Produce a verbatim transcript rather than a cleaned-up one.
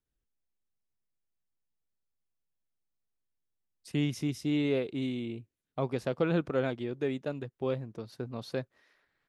Sí, sí, sí, eh, y aunque sea cuál es el problema, que ellos debitan después, entonces no sé.